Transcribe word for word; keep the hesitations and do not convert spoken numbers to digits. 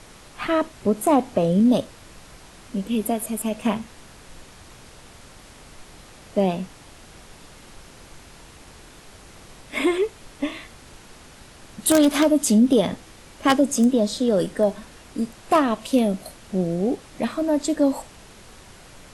它不在北美，你可以再猜猜看。对，注意它的景点，它的景点是有一个一大片湖，然后呢，这个